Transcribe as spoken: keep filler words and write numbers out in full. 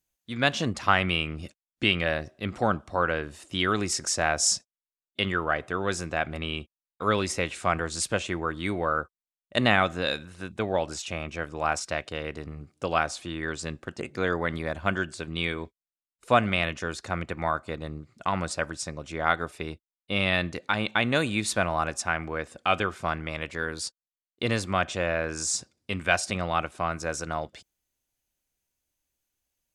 You mentioned timing being an important part of the early success, and you're right. There wasn't that many early stage funders, especially where you were. And now the, the the world has changed over the last decade and the last few years, in particular, when you had hundreds of new fund managers coming to market in almost every single geography. And I, I know you've spent a lot of time with other fund managers in as much as investing a lot of funds as an L P